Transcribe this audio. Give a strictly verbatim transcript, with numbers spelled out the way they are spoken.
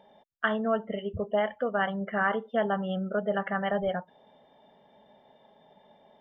Ha inoltre ricoperto vari incarichi alla membro della Camera dei Rappresentanti.